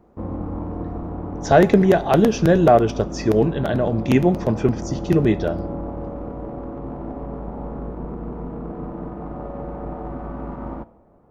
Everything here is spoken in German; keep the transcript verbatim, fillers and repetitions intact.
Zeige mir alle Schnellladestationen in einer Umgebung von fünfzig Kilometern.